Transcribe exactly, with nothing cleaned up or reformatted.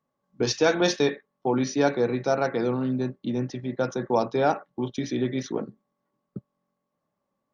Besteak beste, poliziak herritarrak edonon identifikatzeko atea guztiz ireki zuen.